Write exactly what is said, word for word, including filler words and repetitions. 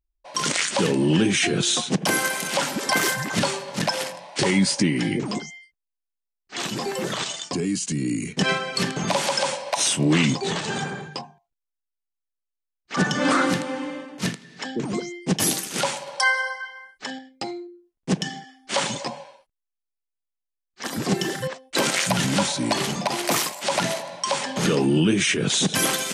Delicious. Tasty. Tasty. Sweet. Juicy. Delicious.